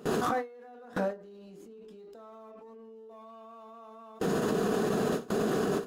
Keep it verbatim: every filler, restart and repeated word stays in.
خير الحديث كتاب الله